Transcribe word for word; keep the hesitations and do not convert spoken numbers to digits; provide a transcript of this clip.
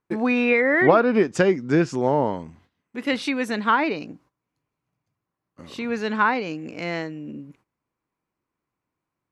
Weird. Why did it take this long? Because she was in hiding. Oh. She was in hiding, and